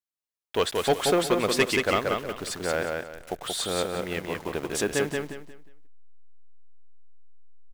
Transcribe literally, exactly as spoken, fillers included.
Тоест, фокуса на всеки екран, тук сега е фокуса ми е върху деветдесет.